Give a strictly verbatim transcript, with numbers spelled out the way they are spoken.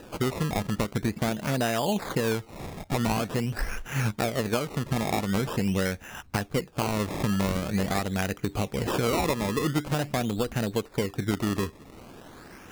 do some open source design, and I also imagine I've got some kind of automation where I put files somewhere and they automatically publish. So I don't know, just trying to find what kind of workflow could you do to